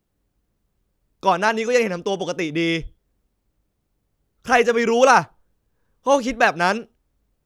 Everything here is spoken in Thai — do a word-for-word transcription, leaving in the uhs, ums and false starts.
ก่อนหน้านี้ก็ยังเห็นทำตัวปกติดีใครจะไปรู้ล่ะเขาคิดแบบนั้น